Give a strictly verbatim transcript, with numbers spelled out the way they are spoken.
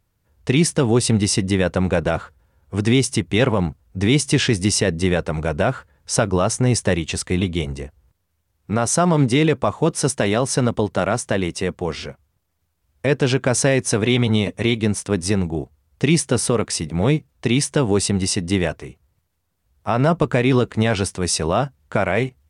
триста восемьдесят девятом годах, в двести первом — двести шестьдесят девятом годах, согласно исторической легенде. На самом деле поход состоялся на полтора столетия позже. Это же касается времени регенства Цзингу, триста сорок седьмой — триста восемьдесят девятый. Она покорила княжество Села, Карай,